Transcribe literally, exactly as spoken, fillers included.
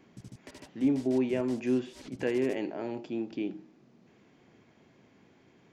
Lim Bo Yam Jules Itier and Ang Hin Kee